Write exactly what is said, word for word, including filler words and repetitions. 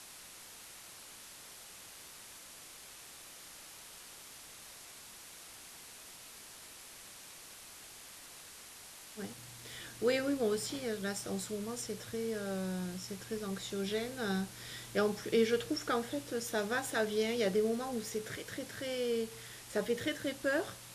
Ouais. Oui, oui, moi aussi, euh, là, c'est- en ce moment, c'est très, euh, c'est très anxiogène. euh, Et, en plus, et je trouve qu'en fait, ça va, ça vient. Il y a des moments où c'est très, très, très... Ça fait très, très peur.